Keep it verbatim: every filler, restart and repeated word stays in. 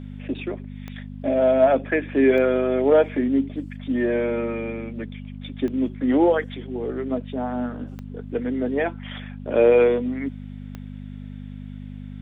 c'est sûr. Euh, après, c'est, euh, ouais, c'est une équipe qui, euh, qui, qui est de notre niveau, hein, qui joue le maintien de la même manière. Euh,